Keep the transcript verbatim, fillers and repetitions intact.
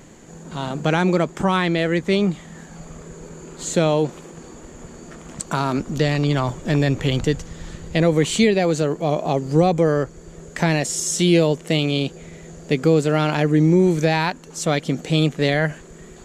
uh, but I'm gonna prime everything, so um, then you know, and then paint it. And over here, that was a, a, a rubber kind of seal thingy that goes around. I removed that so I can paint there,